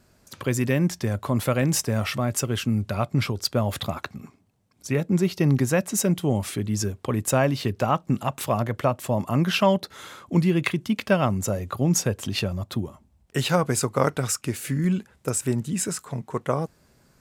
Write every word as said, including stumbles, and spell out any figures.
Präsident der Konferenz der schweizerischen Datenschutzbeauftragten. Sie hätten sich den Gesetzesentwurf für diese polizeiliche Datenabfrageplattform angeschaut und ihre Kritik daran sei grundsätzlicher Natur. Ich habe sogar das Gefühl, dass wenn dieses Konkordat